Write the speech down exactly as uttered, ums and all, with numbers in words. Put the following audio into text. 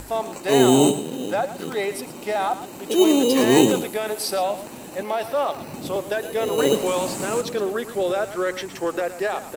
thumb down, that creates a gap between the tang of the gun itself and my thumb. So if that gun recoils, now it's going to recoil that direction toward that gap.